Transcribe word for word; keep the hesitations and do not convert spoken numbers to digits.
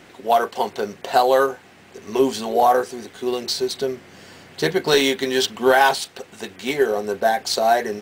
water pump impeller that moves the water through the cooling system. Typically you can just grasp the gear on the back side and